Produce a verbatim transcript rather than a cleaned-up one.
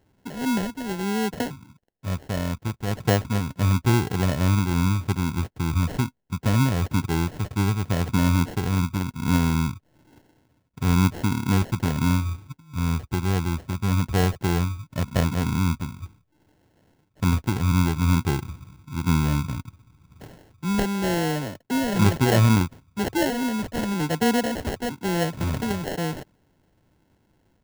Altså, det er et spørgsmål, er han død, eller er han levende? Fordi hvis du har set den gamle Assenbrød, så slutter det faktisk med, at han sidder i en bil med øh, med tid med studerende, øh, spiller af Lucy, det han prøver at spørge, at der er en anden i en bil. Så måske er han i virkeligheden død i den nye angang. Men, øh... Måske er han ikke. Måske er han ikke. Måske er han ikke. Det er det, der er spændt, øh,